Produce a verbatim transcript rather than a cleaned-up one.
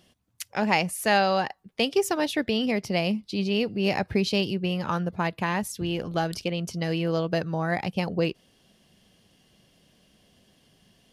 Okay, so thank you so much for being here today, Gigi. We appreciate you being on the podcast. We loved getting to know you a little bit more. I can't wait